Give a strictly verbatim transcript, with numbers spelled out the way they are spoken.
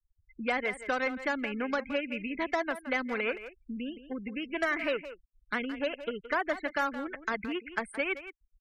या रेस्टॉरंटच्या मेनूमध्ये विविधता नसल्यामुळे मी उद्विग्न आहे आणि हे एका दशकाहून अधिक असेच